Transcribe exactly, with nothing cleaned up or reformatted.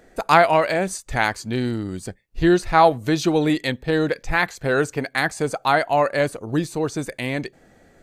The I R S tax news. Here's how visually impaired taxpayers can access I R S resources and